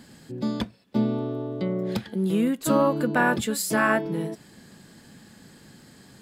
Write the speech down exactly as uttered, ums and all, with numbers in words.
And you talk about your sadness.